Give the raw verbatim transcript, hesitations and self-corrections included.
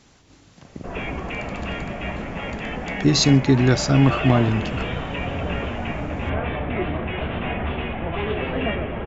Песенки для самых маленьких.